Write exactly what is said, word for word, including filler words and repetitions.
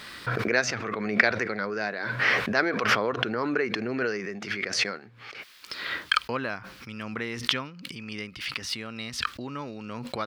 Gracias por comunicarte con Audara. Dame por favor tu nombre y tu número de identificación. Hola, mi nombre es John y mi identificación es uno uno cuatro.